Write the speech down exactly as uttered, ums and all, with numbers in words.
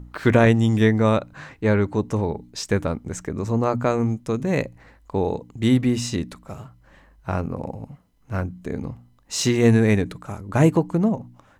暗い人間がやることをしてたんですけど、そのアカウントでこう ビービーシー とかあのなんていうの シーエヌエヌ とか外国の